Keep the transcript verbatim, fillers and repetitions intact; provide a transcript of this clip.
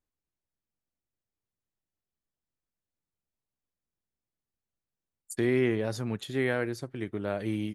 Sí, hace mucho llegué a ver esa película y